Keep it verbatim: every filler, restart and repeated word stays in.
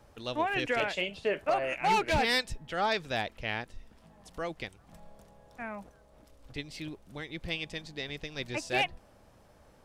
Level fifty. I changed it by... Oh, you oh, can't drive that, Cat. It's broken. Oh. Didn't you... Weren't you paying attention to anything they just I said? Can't.